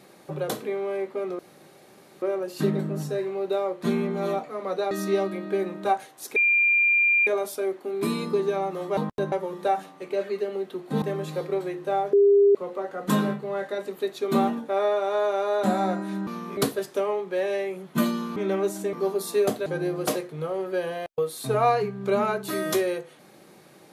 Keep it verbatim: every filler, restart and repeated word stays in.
Obra-prima e quando ela chega consegue mudar o clima. Ela ama dar, se alguém perguntar, diz que ela saiu comigo, hoje ela não vai voltar. É que a vida é muito curta, temos que aproveitar. Copacabana com a casa em frente ao mar. Ah, ah, ah, me faz tão bem. E não você com você outra. Cadê você que não vem? Vou sair pra te ver.